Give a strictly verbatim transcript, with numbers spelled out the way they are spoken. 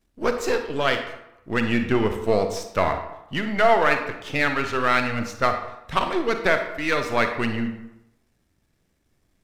What's it like when you do a false start? You know, right, the cameras are on you and stuff. Tell me what that feels like when you